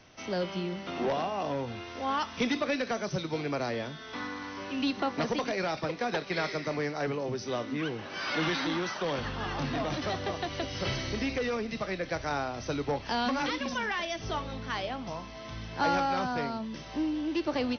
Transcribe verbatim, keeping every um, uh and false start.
Love you. Wow. Wow. Hindi pa kayo nagkakasalubong ni Mariah? Hindi pa po. Naku, makairapan ka dahil kinakanta mo yung I Will Always Love You. Ni Whitney Houston. Diba? Hindi kayo, hindi pa kayo nagkakasalubong. Um, Mga anong Mariah song ang kaya mo? I Have Nothing. Um, hindi pa kay Whitney.